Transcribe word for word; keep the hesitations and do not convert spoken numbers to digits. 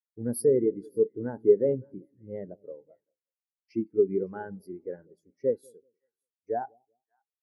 Una serie di sfortunati eventi ne è la prova. Ciclo di romanzi di grande successo, già